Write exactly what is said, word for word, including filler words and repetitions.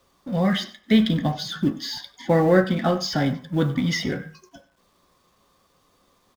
Or taking off suits for working outside would be easier.